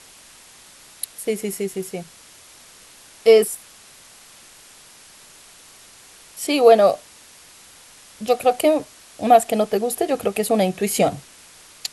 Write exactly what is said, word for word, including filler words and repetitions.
Sí, sí, sí, sí, sí. Es, sí, bueno, yo creo que más que no te guste, yo creo que es una intuición.